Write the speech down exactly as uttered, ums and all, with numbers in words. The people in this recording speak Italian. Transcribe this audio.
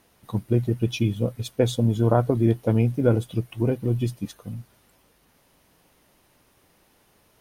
Incompleto e preciso e spesso misurato direttamente dalle strutture che lo gestiscono.